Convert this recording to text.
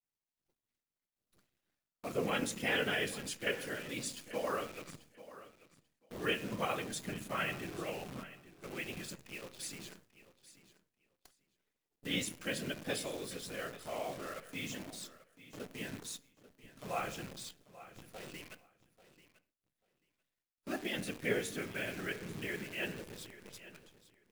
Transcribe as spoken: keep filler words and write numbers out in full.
Of the ones canonized in Scripture, at least four of them were written while he was confined in Rome, awaiting his appeal to Caesar. These prison epistles, as they are called, are Ephesians, Philippians, Colossians, Philemon. Philippians appears to have been written near the end of his